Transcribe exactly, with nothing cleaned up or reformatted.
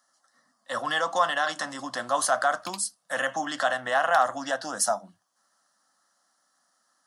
Egunerokoan eragiten diguten gauzak hartuz, errepublikaren beharra argudiatu dezagun.